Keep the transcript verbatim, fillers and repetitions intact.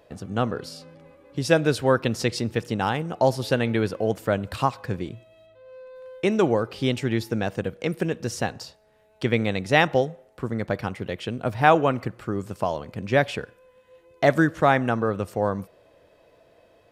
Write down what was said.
of numbers. He sent this work in sixteen fifty-nine, also sending to his old friend Khâkhevi. In the work, he introduced the method of infinite descent, giving an example, proving it by contradiction, of how one could prove the following conjecture. Every prime number of the form